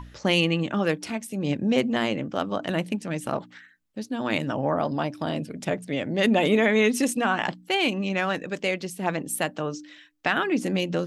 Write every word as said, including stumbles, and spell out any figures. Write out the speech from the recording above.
complaining, oh, they're texting me at midnight and blah, blah. And I think to myself, there's no way in the world my clients would text me at midnight. You know what I mean? It's just not a thing, you know, but they just haven't set those boundaries and made those